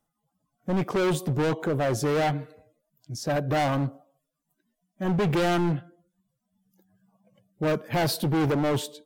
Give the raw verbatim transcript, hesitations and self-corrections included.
Then he closed the book of Isaiah and sat down and began what has to be the most